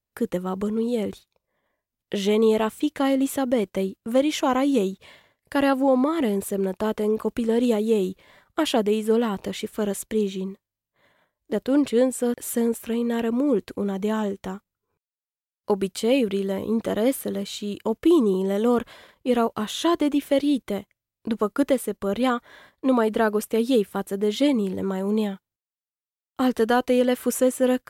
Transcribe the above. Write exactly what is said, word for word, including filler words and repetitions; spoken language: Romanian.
câteva bănuieli. Jenny era fiica Elisabetei, verișoara ei, care a avut o mare însemnătate în copilăria ei, așa de izolată și fără sprijin. De atunci însă se înstrăinară mult una de alta. Obiceiurile, interesele și opiniile lor erau așa de diferite, după câte se părea, numai dragostea ei față de Jenny le mai unea. Altădată ele fuseseră